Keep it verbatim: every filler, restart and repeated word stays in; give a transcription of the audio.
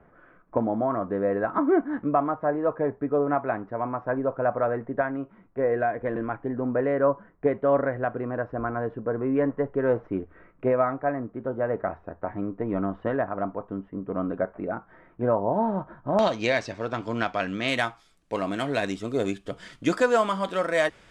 Como monos, de verdad. Van más salidos que el pico de una plancha, van más salidos que la proa del Titanic, que, la, que el mástil de un velero, que Torres la primera semana de Supervivientes. Quiero decir, que van calentitos ya de casa. Esta gente, yo no sé, les habrán puesto un cinturón de castidad. Y luego, oh, oh, llega, se frotan con una palmera. Por lo menos la edición que yo he visto. Yo es que veo más otros real.